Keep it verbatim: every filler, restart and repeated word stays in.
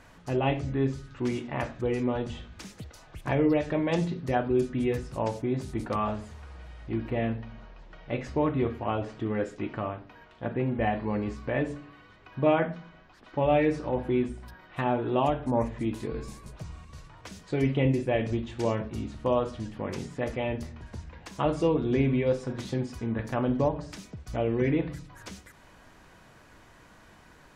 I like this tree app very much. I will recommend W P S Office because you can export your files to S D card. I think that one is best, but Polaris Office have a lot more features, so you can decide which one is first, which one is second. Also leave your suggestions in the comment box. I'll read it.